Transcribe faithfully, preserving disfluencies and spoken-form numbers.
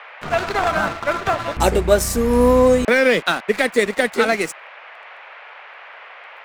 అటు bus record చేయి record చేయి అలాగే